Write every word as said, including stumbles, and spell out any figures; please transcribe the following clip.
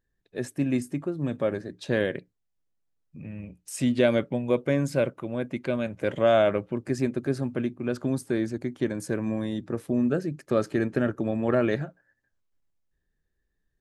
Estilísticos me parece chévere. Mm, Si ya me pongo a pensar como éticamente raro, porque siento que son películas, como usted dice, que quieren ser muy profundas y que todas quieren tener como moraleja.